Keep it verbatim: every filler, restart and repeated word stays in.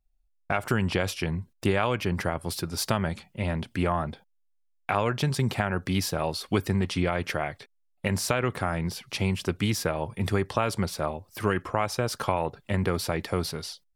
After ingestion, the allergen travels to the stomach and beyond. Allergens encounter B cells within the G I tract, and cytokines change the B cell into a plasma cell through a process called endocytosis.